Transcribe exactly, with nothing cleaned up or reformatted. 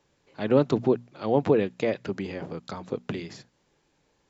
I don't want to put I won't put a cat to be have a comfort place